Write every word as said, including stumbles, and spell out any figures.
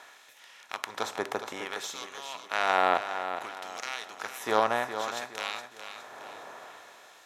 appunto aspettative sono uh, cultura, educazione, società.